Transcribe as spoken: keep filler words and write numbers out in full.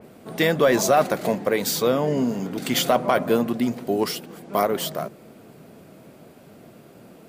Tendo a exata compreensão do que está pagando de imposto para o Estado.